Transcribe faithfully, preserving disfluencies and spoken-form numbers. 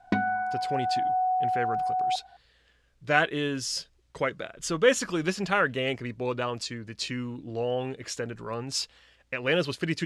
to twenty-two in favor of the Clippers. That is quite bad. So basically, this entire game can be boiled down to the two long extended runs. Atlanta's was fifty-two